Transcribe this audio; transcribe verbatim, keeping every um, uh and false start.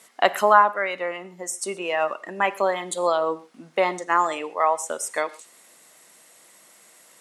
A collaborator in his studio, and Michelangelo Bandinelli, were also scoped.